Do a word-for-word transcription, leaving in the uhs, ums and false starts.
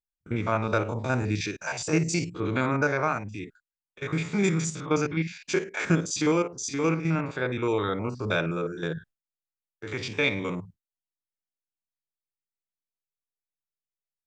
Mi fanno dalla compagna e dice: "Dai, stai zitto, dobbiamo andare avanti." E quindi questa cosa qui, cioè si or si ordinano fra di loro, è molto bello da vedere, perché ci tengono.